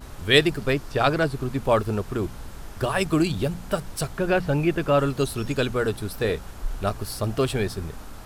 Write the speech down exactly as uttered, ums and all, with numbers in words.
వేదికపై త్యాగరాజ కృతి పాడుతున్నప్పుడు గాయకుడు ఎంత చక్కగా సంగీతకారులతో శృతి కలిపాడో చూస్తే నాకు సంతోషమేసింది.